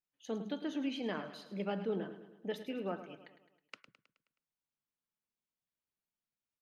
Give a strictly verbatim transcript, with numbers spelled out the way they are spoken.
Són totes originals, llevat d'una, d'estil gòtic.